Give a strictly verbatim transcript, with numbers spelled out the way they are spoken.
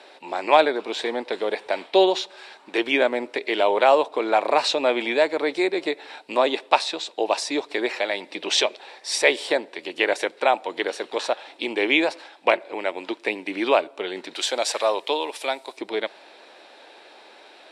manuales de procedimiento que ahora están todos debidamente elaborados con la razonabilidad que requiere que no hay espacios o vacíos que deja la institución. Si hay gente que quiere hacer trampa o quiere hacer cosas indebidas, bueno, es una conducta individual, pero la institución ha cerrado todos los flancos que pudieran...